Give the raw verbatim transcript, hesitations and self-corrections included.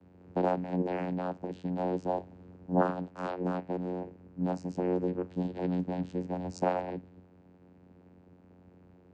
Remembering that she knows that one, I'm not going to necessarily repeat anything she's going to say.